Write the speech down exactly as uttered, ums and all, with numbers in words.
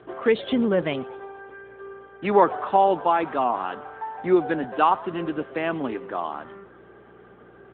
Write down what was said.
Christian living. You are called by God. You have been adopted into the family of God.